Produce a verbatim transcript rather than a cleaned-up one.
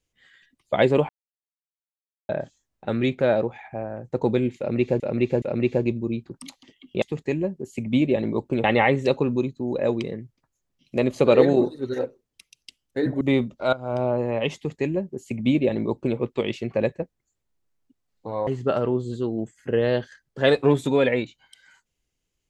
فعايز اروح امريكا، اروح آه، تاكو بيل في امريكا في امريكا في امريكا اجيب بوريتو. يعني تورتيلا بس كبير يعني ممكن، يعني عايز اكل بوريتو قوي يعني. ده نفسي ده ايه اجربه. البوريتو ده؟ ايه البوريتو؟ بيبقى عيش تورتيلا بس كبير، يعني ممكن يحطوا عيشين ثلاثه. اه. عايز بقى رز وفراخ، تخيل رز جوه العيش.